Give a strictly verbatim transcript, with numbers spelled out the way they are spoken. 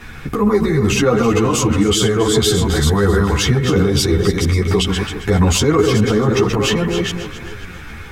El promedio industrial Dow Jones subió cero coma sesenta y nueve por ciento, el ese y pe quinientos ganó cero coma ochenta y ocho por ciento.